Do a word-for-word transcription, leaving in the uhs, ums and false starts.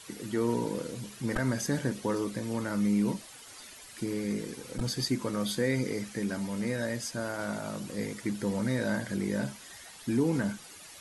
Yo, mira, me hace recuerdo, tengo un amigo que no sé si conoces este, la moneda, esa eh, criptomoneda en realidad, Luna.